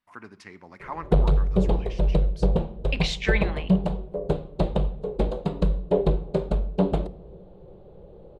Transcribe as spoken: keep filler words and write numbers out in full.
to the table? Like, how important are those relationships? Extremely.